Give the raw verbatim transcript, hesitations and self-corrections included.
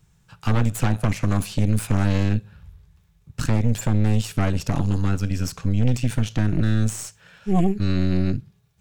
Aber die Zeit war schon auf jeden Fall prägend für mich, weil ich da auch nochmal so dieses Community-Verständnis mhm. mh,